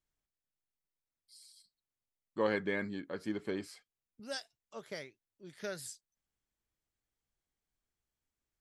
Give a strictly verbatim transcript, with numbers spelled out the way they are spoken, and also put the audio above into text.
Go ahead, Dan. You, I see the face. That, okay, because